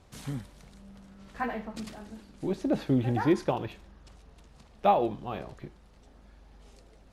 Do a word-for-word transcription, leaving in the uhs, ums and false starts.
Hm. Kann einfach nicht anders. Wo ist denn das Vögelchen? Ich sehe es gar nicht. Da oben. Ah ja, okay.